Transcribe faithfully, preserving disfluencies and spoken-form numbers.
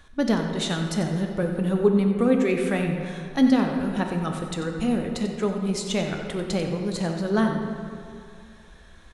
Madame de Chantelle had broken her wooden embroidery frame, and Darrow, having offered to repair it, had drawn his chair up to a table that held a lamp.